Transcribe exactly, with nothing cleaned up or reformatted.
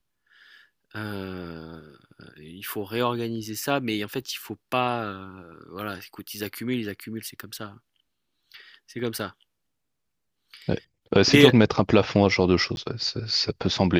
Euh, il faut réorganiser ça, mais en fait, il faut pas. Euh, voilà, écoute, ils accumulent, ils accumulent, c'est comme ça. C'est comme ça. Ouais. Ouais, c'est dur Et de mettre un plafond à ce genre de choses. Ouais. Ça, ça peut sembler